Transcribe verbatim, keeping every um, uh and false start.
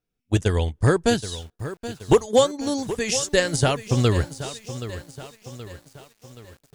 with their own purpose. Their own purpose. But one little fish stands out from the rest.